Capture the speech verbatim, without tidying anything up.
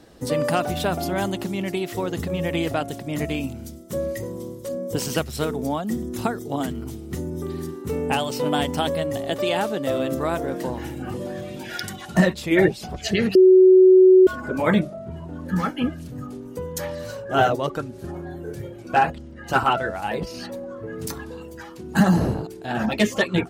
It's in coffee shops around the community, for the community, about the community. This is episode one, part one. Allison and I talking at the Avenue in Broad Ripple. Uh, cheers. Cheers. Good morning. Good morning. Uh, welcome back to Hotter Ice. Um, I guess technic-